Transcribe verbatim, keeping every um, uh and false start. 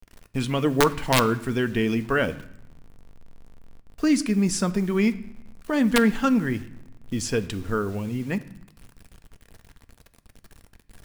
His mother worked hard for their daily bread. "Please give me something to eat, for I am very hungry," he said to her one evening.